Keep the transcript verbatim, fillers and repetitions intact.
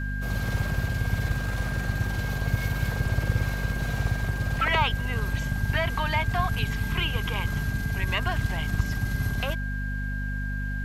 Great news! Pergoletto is free again. Remember, friends?